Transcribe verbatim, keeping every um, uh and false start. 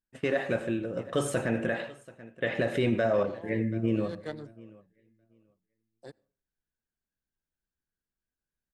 في رحلة في القصة، كانت رحلة رحلة فين بقى، ولا جاي منين، هي ولا كانت